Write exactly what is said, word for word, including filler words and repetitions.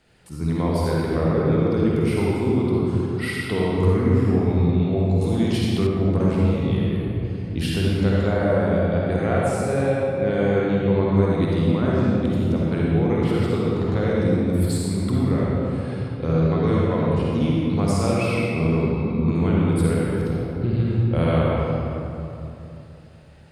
занимался этой проблемой, в итоге пришел к выводу, что грыжу мог вылечить только упражнениями, и что никакая операция э, не помогла, никакие мази, никакие там приборы, еще что-то, какая-то именно физкультура э, могла ему помочь. И массаж э, мануального терапевта. Mm-hmm. Э,